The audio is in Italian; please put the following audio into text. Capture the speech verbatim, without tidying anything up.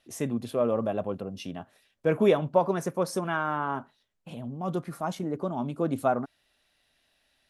seduti sulla loro bella poltroncina. Per cui è un po' come se fosse una... è un modo più facile ed economico di fare una